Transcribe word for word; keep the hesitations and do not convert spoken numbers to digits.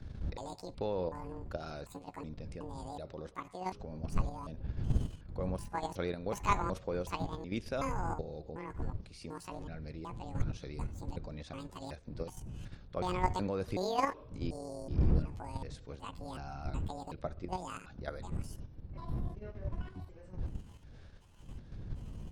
El equipo nunca con intención de ir a por los partidos, como hemos salido en, como hemos podido salir en Huesca, como hemos podido salir en Ibiza o, o como, bueno, como quisimos salir en Almería, pero bueno, no sería siempre con esa mentalidad. Entonces todavía no lo tengo decidido y, y bueno, pues después de aquí a, a que llegue el partido ya, ya veremos.